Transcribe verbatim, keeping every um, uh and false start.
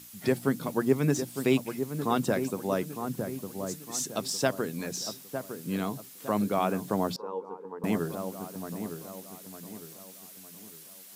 different. Con- we're given this different fake con- given this context fake, of like context of like s- of separateness, of separate, you know, from God and from ourselves and from our neighbors.